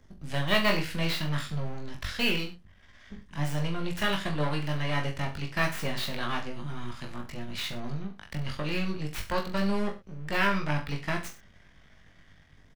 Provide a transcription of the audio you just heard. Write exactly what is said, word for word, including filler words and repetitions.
ורגע לפני שאנחנו נתחיל, אז אני ממליצה לכם להוריד לנייד את האפליקציה של הרדיו החברתי הראשון. אתם יכולים לצפות בנו גם באפליקציה